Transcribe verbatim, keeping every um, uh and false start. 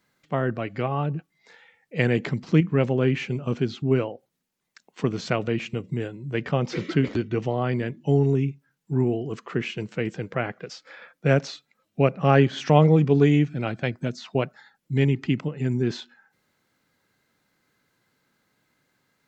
inspired by God, and a complete revelation of his will for the salvation of men. They constitute the divine and only rule of Christian faith and practice. That's what I strongly believe, and I think that's what many people in this